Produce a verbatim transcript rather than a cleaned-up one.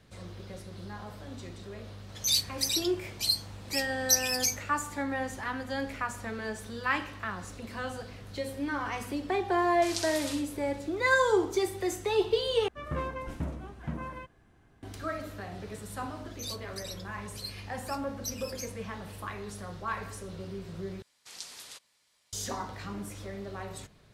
Because we do not offend you, do we? I think the customers, Amazon customers like us because just now I say bye bye, but he said no, just stay here. Great thing, because some of the people, they are really nice, and some of the people, because they have a five-star wife, so they leave really sharp comments here in the live stream.